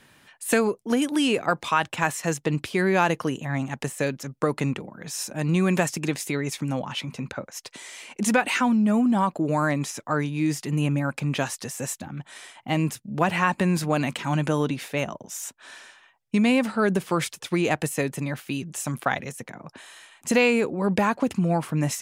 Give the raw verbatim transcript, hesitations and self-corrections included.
So lately, our podcast has been periodically airing episodes of Broken Doors, a new investigative series from The Washington Post. It's about how no-knock warrants are used in the American justice system and what happens when accountability fails. You may have heard the first three episodes in your feed some Fridays ago. Today, we're back with more from this